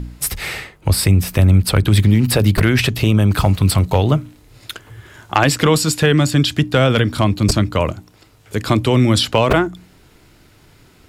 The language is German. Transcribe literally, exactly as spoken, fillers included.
Was sind denn im zwanzig neunzehn die grössten Themen im Kanton Sankt Gallen? Ein grosses Thema sind Spitäler im Kanton Sankt Gallen. Der Kanton muss sparen